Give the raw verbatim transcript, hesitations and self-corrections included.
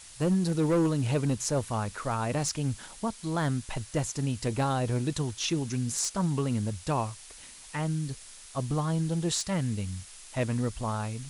Then to the rolling heaven itself I cried, asking what lamp had destiny to guide her little children stumbling in the dark, and a blind understanding, heaven replied.